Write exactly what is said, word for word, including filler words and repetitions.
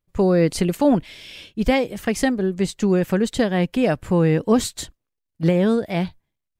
på øh, telefon. I dag for eksempel, hvis du øh, får lyst til at reagere på øh, ost lavet af